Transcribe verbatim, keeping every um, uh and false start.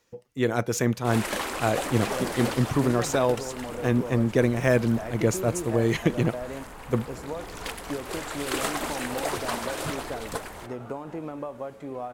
you know, at the same time, uh, you know, I- improving ourselves and, and getting ahead. And I guess that's the way, you know, the It's what your kids will learn from more than what you tell them. They don't remember what you are.